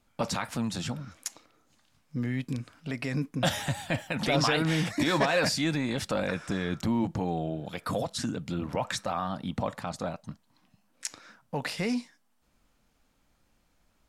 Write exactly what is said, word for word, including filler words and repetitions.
Og tak for invitationen. Myten, legenden. det, er mig, det er jo mig, der siger det, efter at øh, du på rekordtid er blevet rockstar i podcastverdenen. Okay.